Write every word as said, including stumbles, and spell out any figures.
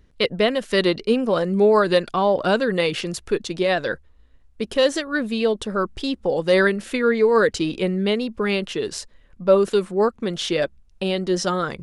It benefited England more than all other nations put together, because it revealed to her people their inferiority in many branches, both of workmanship and design.